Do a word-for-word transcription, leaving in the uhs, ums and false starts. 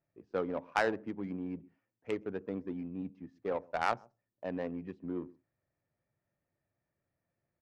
So, you know, hire the people you need, pay for the things that you need to scale fast, and then you just move.